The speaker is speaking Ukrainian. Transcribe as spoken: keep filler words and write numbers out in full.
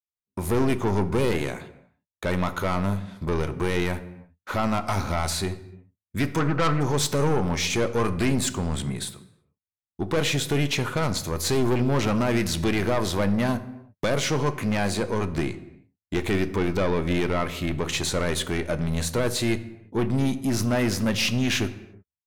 великого бея, Каймакана, Белербея, хана Агаси, відповідав його старому, ще ординському змісту. У перші сторіччя ханства цей вельможа навіть зберігав звання першого князя Орди, яке відповідало в ієрархії Бахчисарайської адміністрації одній із найзначніших